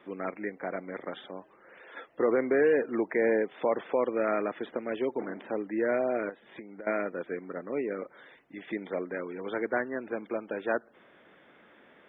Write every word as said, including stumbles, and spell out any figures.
donar-li encara més ressò. Però ben bé, el que fort fort de la festa major comença el dia cinc de desembre, no? I, i fins al deu. Llavors aquest any ens hem plantejat